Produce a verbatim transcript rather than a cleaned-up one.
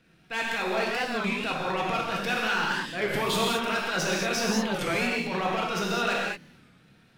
Ataca Guaycando Guita por la parte externa. La Forzover trata de acercarse junto a Efraín por la parte central de la